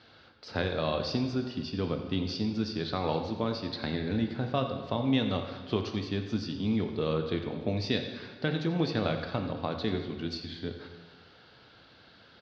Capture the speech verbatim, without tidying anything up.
财呃薪资体系的稳定、薪资协商、劳资关系、产业人力开发等方面呢，做出一些自己应有的这种贡献。但是就目前来看的话，这个组织其实